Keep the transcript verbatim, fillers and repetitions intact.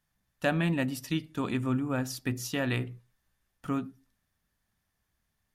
Tamen la distrikto evoluas speciale pro